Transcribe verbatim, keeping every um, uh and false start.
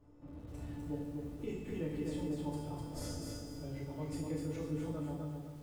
Bon, et puis la question de la transparence. Euh, je crois que c'est quelque chose de fondamental.